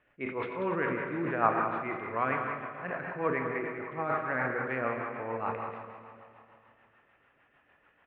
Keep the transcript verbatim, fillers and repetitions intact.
It was already too dark to see the rhyme, and accordingly the clerk rang the bell for lights.